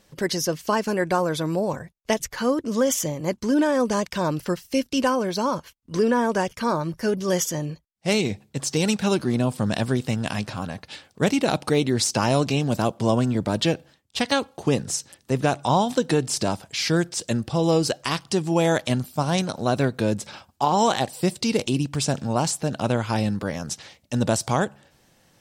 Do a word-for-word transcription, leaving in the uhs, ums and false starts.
Purchase of five hundred dollars or more. That's code LISTEN at Blue Nile dot com for fifty dollars off. Blue Nile dot com, code LISTEN. Hey, it's Danny Pellegrino from Everything Iconic. Ready to upgrade your style game without blowing your budget? Check out Quince. They've got all the good stuff, shirts and polos, activewear, and fine leather goods, all at fifty to eighty percent less than other high-end brands. And the best part?